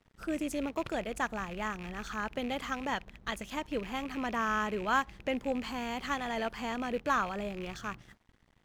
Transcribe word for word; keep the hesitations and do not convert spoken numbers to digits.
คือจริงๆมันก็เกิดได้จากหลายอย่างอะนะคะเป็นได้ทั้งแบบอาจจะแค่ผิวแห้งธรรมดาหรือว่าเป็นภูมิแพ้ทานอะไรแล้วแพ้มาหรือเปล่าอะไรอย่างเงี้ยค่ะ